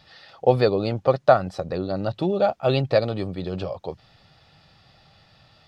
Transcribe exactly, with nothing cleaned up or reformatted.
ovvero l'importanza della natura all'interno di un videogioco.